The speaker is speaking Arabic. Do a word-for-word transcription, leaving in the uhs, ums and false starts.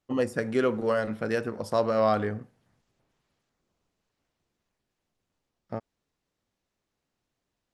هم يسجلوا جوان، فدي هتبقى صعبة قوي عليهم.